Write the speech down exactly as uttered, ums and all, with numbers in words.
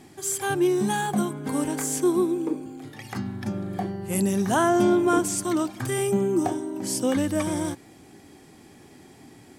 A mi lado, corazón, en el alma solo tengo soledad.